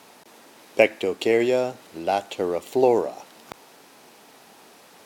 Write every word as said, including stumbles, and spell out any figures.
Pectocarya lateriflora.